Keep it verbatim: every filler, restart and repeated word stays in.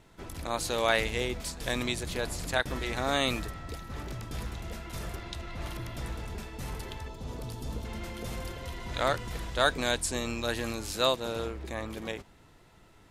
Also, I hate enemies that you have to attack from behind. Dark, Dark Nuts in Legend of Zelda kind of make